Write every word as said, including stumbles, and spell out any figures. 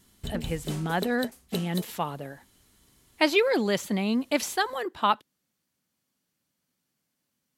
of his mother and father. As you were listening, if someone popped